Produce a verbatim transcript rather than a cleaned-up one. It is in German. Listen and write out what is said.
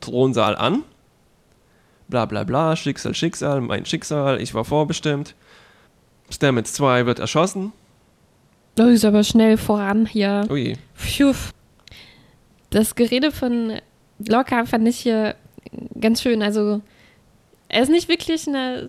Thronsaal an. Bla bla bla, Schicksal, Schicksal, mein Schicksal, ich war vorbestimmt. Stamets zwei wird erschossen. Das ist aber schnell voran hier. Ui. Pfiuh. Das Gerede von Lorca fand ich hier ganz schön. Also, er ist nicht wirklich eine